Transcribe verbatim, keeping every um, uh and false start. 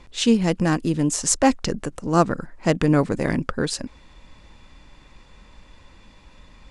She had not even suspected that the lover had been over there in person.